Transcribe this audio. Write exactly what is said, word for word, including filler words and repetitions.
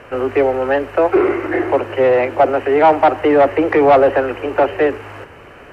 En el último momento, porque cuando se llega a un partido a cinco iguales en el quinto set,